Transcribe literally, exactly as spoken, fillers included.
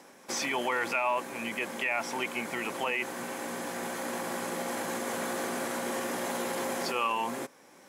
seal wears out and you get gas leaking through the plate. So